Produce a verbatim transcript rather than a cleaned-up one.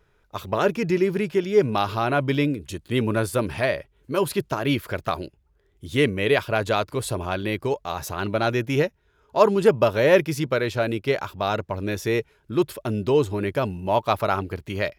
اخبار کی ڈلیوری کے لیے ماہانہ بلنگ جتنی منظم ہے میں اس کی تعریف کرتا ہوں۔ یہ میرے اخراجات کو سنبھالنے کو آسان بنا دیتی ہے اور مجھے بغیر کسی پریشانی کے اخبار پڑھنے سے لطف اندوز ہونے کا موقع فراہم کرتی ہے۔